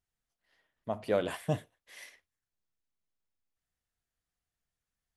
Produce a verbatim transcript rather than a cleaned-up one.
Más piola.